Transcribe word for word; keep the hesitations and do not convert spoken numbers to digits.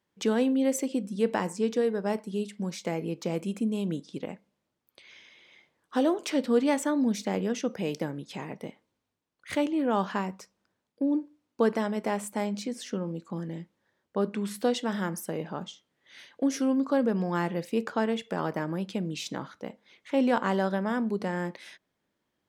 جایی میرسه که دیگه بعضی جایی به بعد دیگه هیچ مشتری جدیدی نمیگیره. حالا اون چطوری اصلا مشتریاشو پیدا میکرده؟ خیلی راحت. اون با دم دستن چیز شروع میکنه. با دوستاش و همسایه‌هاش. اون شروع میکنه به معرفی کارش به آدمایی که میشناخته. خیلی علاقه‌مند بودن